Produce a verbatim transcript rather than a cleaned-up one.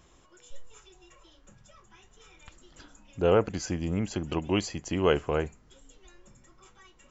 давай присоединимся к другой сети wi fi